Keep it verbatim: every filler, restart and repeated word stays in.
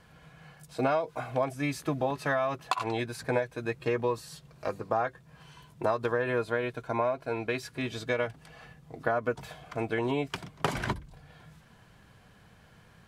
So now, once these two bolts are out and you disconnected the cables at the back, now the radio is ready to come out, and basically you just gotta grab it underneath